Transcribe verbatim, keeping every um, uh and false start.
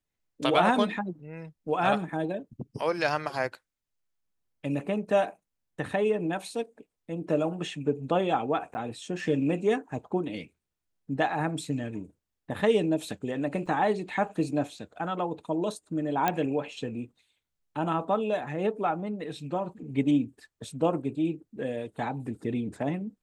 طب انا واهم كنت حاجه مم. واهم انا حاجه قول لي اهم حاجه. انك انت تخيل نفسك انت لو مش بتضيع وقت على السوشيال ميديا هتكون ايه. ده اهم سيناريو. تخيل نفسك لانك انت عايز تحفز نفسك. انا لو اتخلصت من العاده الوحشه دي انا هطلع هيطلع مني اصدار جديد اصدار جديد آه، كعبد الكريم، فاهم؟